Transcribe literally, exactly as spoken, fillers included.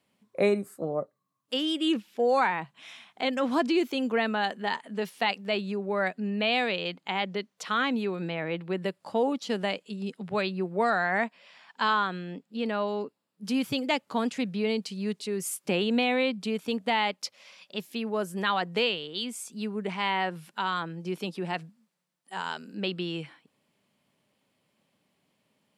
eighty-four. eighty-four. And what do you think, Grandma, that the fact that you were married at the time you were married with the culture that you, where you were, um, you know, do you think that contributed to you to stay married? Do you think that if it was nowadays, you would have, um, do you think you have um, maybe...